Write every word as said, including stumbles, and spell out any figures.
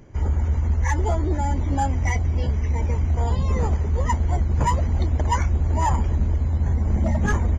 I'm going to smoke that thing because it's